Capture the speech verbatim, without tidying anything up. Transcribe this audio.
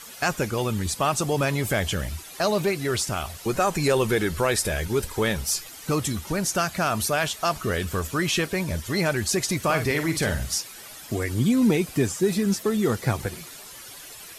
Ethical and responsible manufacturing. Elevate your style without the elevated price tag with Quince. Go to quince.com slash upgrade for free shipping and three sixty-five day returns. When you make decisions for your company,